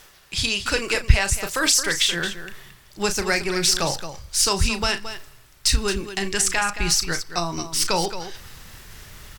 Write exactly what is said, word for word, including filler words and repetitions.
he couldn't get past the first stricture with a regular scope. So he went to an endoscopy script, um, scope,